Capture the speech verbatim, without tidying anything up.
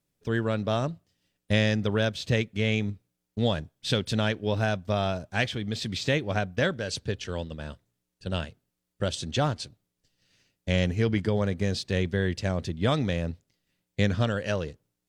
three-run bomb, and the Rebs take game one. So tonight we'll have, uh, actually Mississippi State will have their best pitcher on the mound tonight, Preston Johnson. And he'll be going against a very talented young man in Hunter Elliott.